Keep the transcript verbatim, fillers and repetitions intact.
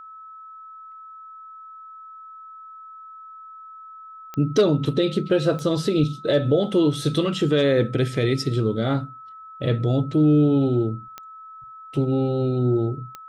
Então, tu tem que prestar atenção no seguinte, é bom tu, se tu não tiver preferência de lugar, é bom tu, tu